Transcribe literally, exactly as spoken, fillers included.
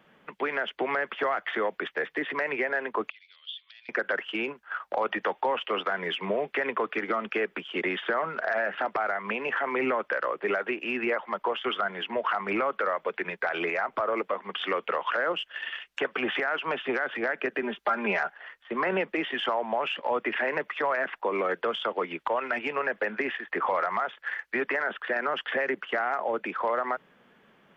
που είναι ας πούμε πιο αξιόπιστες. Τι σημαίνει για ένα νοικοκυριό? Σημαίνει καταρχήν ότι το κόστος δανεισμού και νοικοκυριών και επιχειρήσεων ε, θα παραμείνει χαμηλότερο. Δηλαδή ήδη έχουμε κόστος δανεισμού χαμηλότερο από την Ιταλία, παρόλο που έχουμε ψηλότερο χρέος, και πλησιάζουμε σιγά σιγά και την Ισπανία. Σημαίνει επίσης όμως ότι θα είναι πιο εύκολο εντός εισαγωγικών να γίνουν επενδύσεις στη χώρα μας, διότι ένας ξένος ξέρει πια ότι η χώρα μας